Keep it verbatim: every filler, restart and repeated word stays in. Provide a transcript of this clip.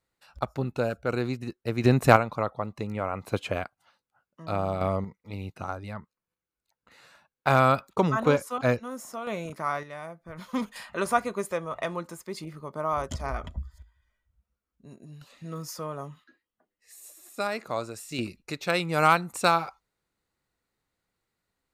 Appunto è per evi- evidenziare ancora quanta ignoranza c'è uh, in Italia. Uh, comunque, non, so, è... non solo in Italia, eh, per... lo so che questo è, mo- è molto specifico, però cioè, non solo. Sai cosa? Sì, che c'è ignoranza